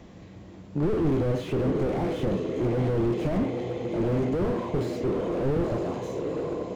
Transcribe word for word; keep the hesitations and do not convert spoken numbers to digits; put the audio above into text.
Good leaders shouldn't take action even though we can, and when those who speak all of us.